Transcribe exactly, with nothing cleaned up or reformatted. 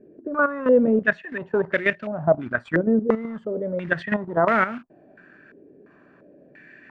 El tema de meditación, de hecho descargué estas unas aplicaciones de, sobre meditaciones grabadas.